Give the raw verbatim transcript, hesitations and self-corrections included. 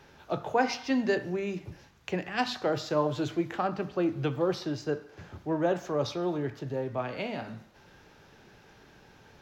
A question that we can ask ourselves as we contemplate the verses that were read for us earlier today by Anne.